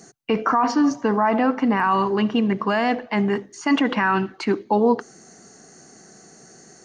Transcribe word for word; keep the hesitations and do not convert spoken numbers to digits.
It crosses the Rideau Canal linking the Glebe and the Centretown to Old